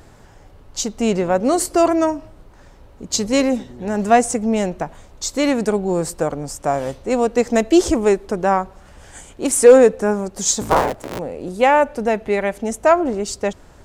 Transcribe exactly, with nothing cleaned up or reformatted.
четыре в одну сторону, и четыре на два сегмента, четыре в другую сторону ставят. И вот их напихивают туда, и все это вот ушивает. Я туда перьев не ставлю, я считаю,